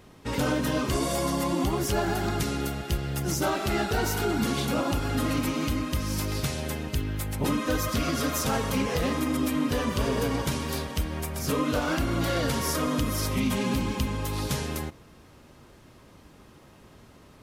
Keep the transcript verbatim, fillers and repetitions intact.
Keine Rose, sag mir, dass du mich noch liebst und dass diese Zeit nie enden wird, solange es uns gibt.